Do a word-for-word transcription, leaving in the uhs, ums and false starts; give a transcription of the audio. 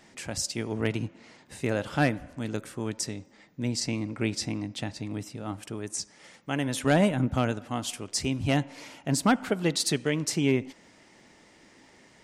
Trust you already feel at home. We look forward to meeting and greeting and chatting with you afterwards. My name is Ray. I'm part of the pastoral team here, and it's my privilege to bring to you